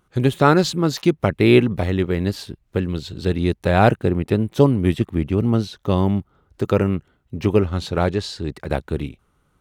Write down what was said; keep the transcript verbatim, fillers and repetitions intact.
ہندوستانَس منٛزکہِ Patel بہلہِ Venice films ذٔریعہٕ تیار کٔرمٕتین ژۄن میوزک ویڈیوَن منٛز کٲم تہٕ کٔرٕن جُگل ہنسراجَس سۭتۍ اداکٲری۔